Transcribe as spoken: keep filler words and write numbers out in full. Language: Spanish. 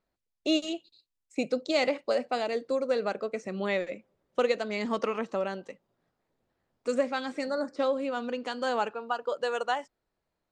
Y si tú quieres, puedes pagar el tour del barco que se mueve, porque también es otro restaurante. Entonces van haciendo los shows y van brincando de barco en barco. De verdad es